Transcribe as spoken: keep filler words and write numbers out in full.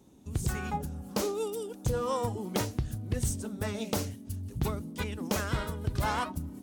See, who told me, Mister Man, they're working around the clock?